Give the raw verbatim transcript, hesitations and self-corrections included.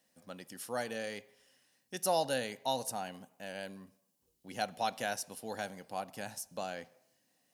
Monday through Friday. It's all day, all the time. And we had a podcast before having a podcast by